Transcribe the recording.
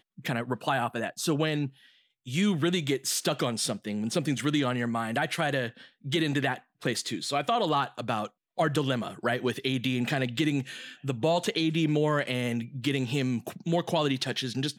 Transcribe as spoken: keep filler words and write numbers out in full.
kind of reply off of that. So when you really get stuck on something, when something's really on your mind, I try to get into that place too. So I thought a lot about our dilemma, right, with A D and kind of getting the ball to A D more and getting him more quality touches and just